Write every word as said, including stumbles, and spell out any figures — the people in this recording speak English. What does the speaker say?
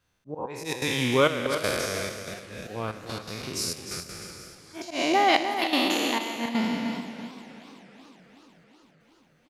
What is it that you were expecting? Why I can't think it's...